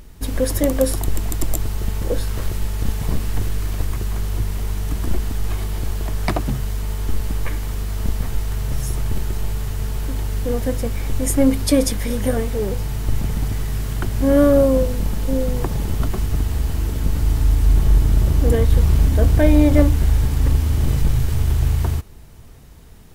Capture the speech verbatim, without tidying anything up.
Быстрее, быстрее. Вот эти, не с ними в чате переговаривать. Давайте туда поедем.